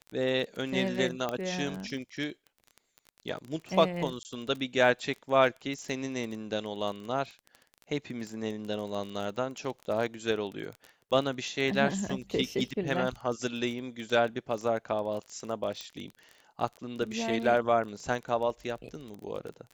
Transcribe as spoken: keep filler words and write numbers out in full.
ve önerilerine Evet açığım ya. çünkü ya mutfak Evet. konusunda bir gerçek var ki senin elinden olanlar hepimizin elinden olanlardan çok daha güzel oluyor. Bana bir şeyler sun ki gidip Teşekkürler. hemen hazırlayayım, güzel bir pazar kahvaltısına başlayayım. Aklında bir şeyler Yani var mı? Sen kahvaltı yaptın mı bu arada?